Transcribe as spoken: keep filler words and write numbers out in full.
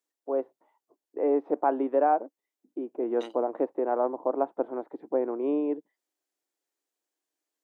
pues eh, sepan liderar y que ellos puedan gestionar a lo mejor las personas que se pueden unir.